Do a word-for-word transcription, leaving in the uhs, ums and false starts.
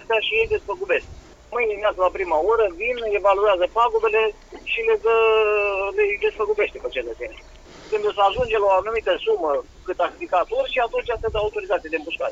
Asta și ei despăgubesc. Mâine dimineață la prima oră vin, evaluează pagubele și le, dă, le despăgubește pe cetățenii. Când o să ajunge la o anumită sumă cât a stricat ori și atunci se dă autorizație de împușcare.